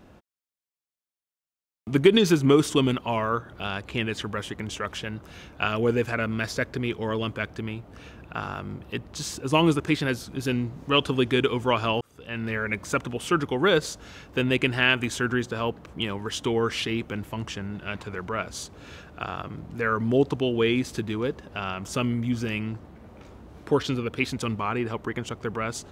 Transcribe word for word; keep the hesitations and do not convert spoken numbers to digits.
The good news is most women are uh, candidates for breast reconstruction, uh, whether they've had a mastectomy or a lumpectomy. Um, it just, as long as the patient has, is in relatively good overall health and they're an acceptable surgical risk, then they can have these surgeries to help, you know, restore shape and function uh, to their breasts. Um, there are multiple ways to do it. Um, some using portions of the patient's own body to help reconstruct their breasts.